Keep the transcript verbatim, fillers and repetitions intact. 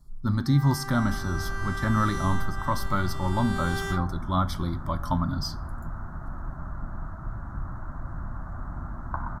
The medieval skirmishers were generally armed with crossbows or longbows wielded largely by commoners.